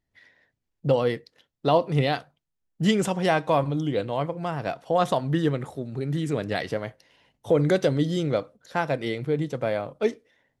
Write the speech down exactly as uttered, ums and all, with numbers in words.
โดยแล้วทีเนี้ยยิ่งทรัพยากรมันเหลือน้อยมากๆอ่ะเพราะว่าซอมบี้มันคุมพื้นที่ส่วนใหญ่ใช่ไหมคนก็จะไม่ยิ่งแบบฆ่ากันเองเพื่อที่จะไปเอาเอ้ย